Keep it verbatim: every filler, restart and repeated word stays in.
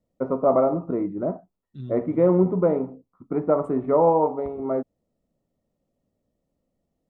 a pessoa trabalhar no trade, né? Hum. É que ganham muito bem. Precisava ser jovem, mas